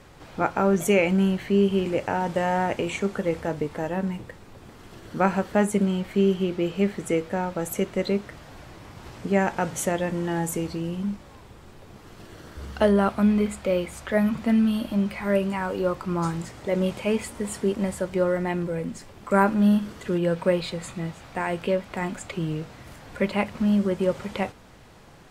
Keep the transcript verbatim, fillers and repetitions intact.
وأوزعني فيه لأداء شكرك بكرمك واحفظني فيه بحفظك وسترك يا أبصر الناظرين. Allah, on this day, strengthen me in carrying out your commands. Let me taste the sweetness of your remembrance. Grant me, through your graciousness, that I give thanks to you. Protect me with your protection.